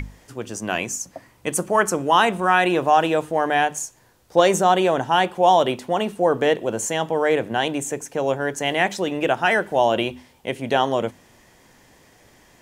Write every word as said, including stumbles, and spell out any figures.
which is nice. It supports a wide variety of audio formats, plays audio in high quality twenty-four bit with a sample rate of ninety-six kilohertz, and actually you can get a higher quality if you download a